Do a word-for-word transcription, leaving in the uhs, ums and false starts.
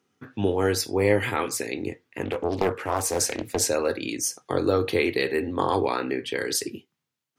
Moore's warehousing and older processing facilities are located in Mahwah, New Jersey.